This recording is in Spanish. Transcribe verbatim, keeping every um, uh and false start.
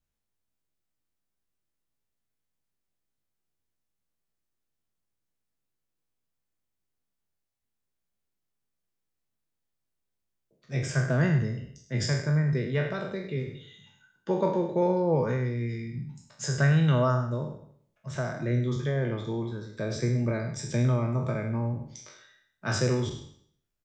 Exactamente, exactamente. Y aparte que poco a poco eh, se están innovando, o sea, la industria de los dulces y tal se, innovan- se está innovando para no hacer uso.